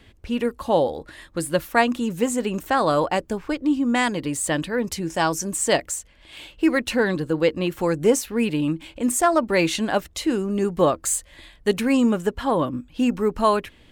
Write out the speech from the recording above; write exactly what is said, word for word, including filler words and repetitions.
Peter Cole was the Franke Visiting Fellow at the Whitney Humanities Center in two thousand six. He returned to the Whitney for this reading in celebration of two new books, The Dream of the Poem, Hebrew Poetry,